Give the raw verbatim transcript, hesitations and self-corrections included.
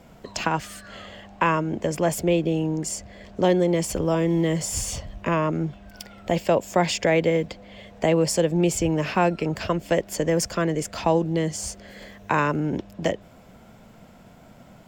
tough. Um, there was less meetings, loneliness, aloneness. Um, they felt frustrated. They were sort of missing the hug and comfort. So there was kind of this coldness um, that